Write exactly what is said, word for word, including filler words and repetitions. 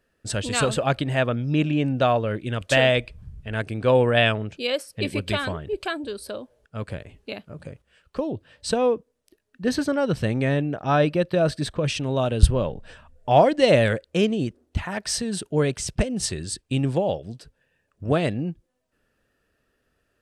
Such no. so, so I can have a million dollar in a bag True. and I can go around. Yes, and if it would you can, be fine. you can do so. Okay. Yeah. Okay. Cool. So this is another thing, and I get to ask this question a lot as well. Are there any taxes or expenses involved when